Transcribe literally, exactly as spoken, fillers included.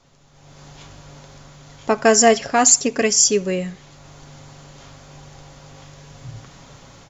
показать хаски красивые